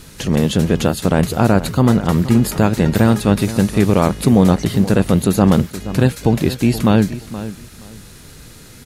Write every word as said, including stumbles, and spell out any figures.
Zum Manager Wirtschaftsvereins Arad kommen am Dienstag, den dreiundzwanzigsten Februar, zum monatlichen Treffen zusammen. Treffpunkt ist diesmal